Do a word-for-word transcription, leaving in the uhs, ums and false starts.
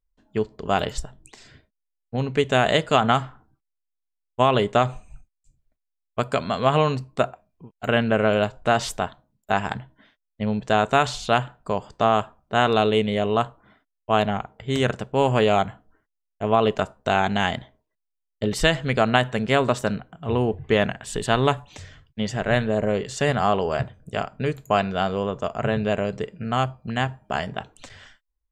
juttu välistä. Mun pitää ekana valita, vaikka mä, mä haluan nyt renderöidä tästä tähän, niin mun pitää tässä kohtaa tällä linjalla painaa hiirtä pohjaan ja valita tää näin. Eli se, mikä on näiden keltaisten loopien sisällä, niin se renderöi sen alueen. Ja nyt painetaan tuolta renderöintinäppäintä.